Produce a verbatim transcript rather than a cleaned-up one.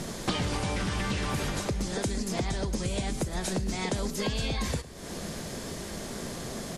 Doesn't matter where, doesn't matter when.